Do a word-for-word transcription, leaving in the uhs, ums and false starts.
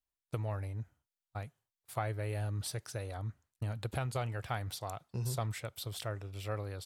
the morning, like five a.m., six a.m. You know, it depends on your time slot. Mm-hmm. Some ships have started as early as